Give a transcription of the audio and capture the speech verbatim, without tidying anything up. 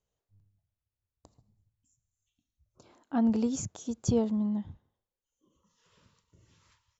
английские термины